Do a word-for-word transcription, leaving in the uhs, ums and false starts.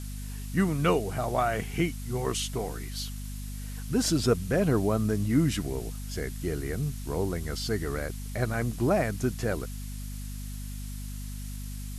You know how I hate your stories." "This is a better one than usual," said Gillian, rolling a cigarette, "and I'm glad to tell it."